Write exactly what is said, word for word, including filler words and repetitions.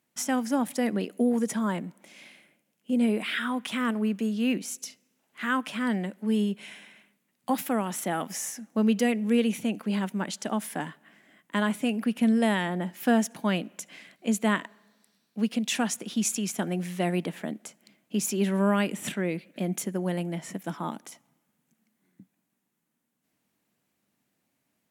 ourselves off, don't we, all the time? You know, how can we be used? How can we offer ourselves when we don't really think we have much to offer? And I think we can learn, first point, is that we can trust that he sees something very different. He sees right through into the willingness of the heart.